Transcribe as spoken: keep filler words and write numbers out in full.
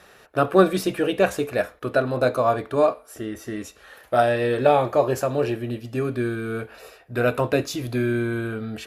D'un point de vue sécuritaire, c'est clair. Totalement d'accord avec toi. C'est, c'est, c'est- bah, là encore récemment, j'ai vu les vidéos de, de la tentative de,